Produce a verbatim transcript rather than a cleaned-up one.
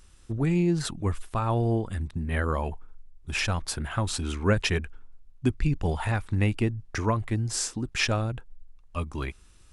The ways were foul and narrow, the shops and houses wretched, the people half-naked, drunken, slipshod, ugly.